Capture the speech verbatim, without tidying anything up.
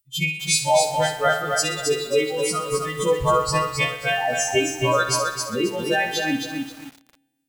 Small print references which label some provincial parks and state parks. Labels actually